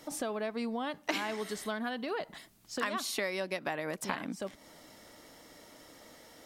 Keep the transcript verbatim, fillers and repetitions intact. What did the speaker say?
So whatever you want, I will just learn how to do it. So I'm yeah. sure you'll get better with time. Yeah, so